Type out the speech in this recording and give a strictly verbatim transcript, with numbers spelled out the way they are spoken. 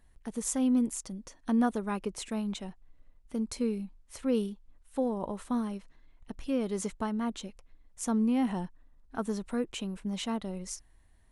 At the same instant another ragged stranger, then two, three, four or five, appeared as if by magic, some near her, others approaching from the shadows.